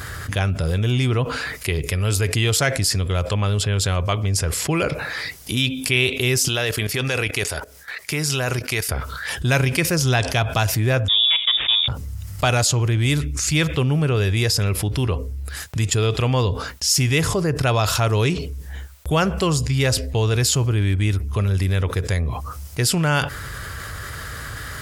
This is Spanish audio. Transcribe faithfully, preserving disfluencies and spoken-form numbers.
encanta en el libro, que, que no es de Kiyosaki, sino que la toma de un señor que se llama Buckminster Fuller, y que es la definición de riqueza. ¿Qué es la riqueza? La riqueza es la capacidad para sobrevivir cierto número de días en el futuro. Dicho de otro modo, si dejo de trabajar hoy, ¿cuántos días podré sobrevivir con el dinero que tengo? Es una